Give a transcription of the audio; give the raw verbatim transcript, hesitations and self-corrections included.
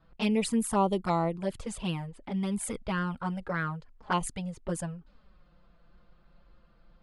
Anderson saw the guard lift his hands and then sit down on the ground, clasping his bosom.